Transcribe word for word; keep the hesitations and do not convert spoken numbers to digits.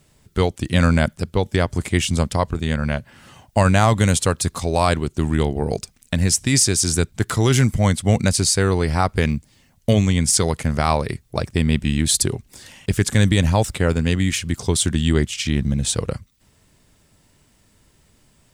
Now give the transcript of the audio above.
built the internet, that built the applications on top of the internet, are now going to start to collide with the real world. And his thesis is that the collision points won't necessarily happen only in Silicon Valley like they may be used to. If it's going to be in healthcare, then maybe you should be closer to U H G in Minnesota.